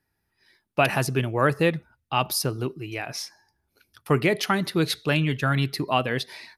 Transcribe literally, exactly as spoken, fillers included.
But has it been worth it? Absolutely yes. Forget trying to explain your journey to others.